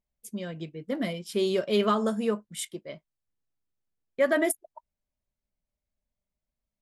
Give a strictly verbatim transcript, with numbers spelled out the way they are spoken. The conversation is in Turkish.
etmiyor gibi, değil mi? Şeyi yok, eyvallahı yokmuş gibi. Ya da mesela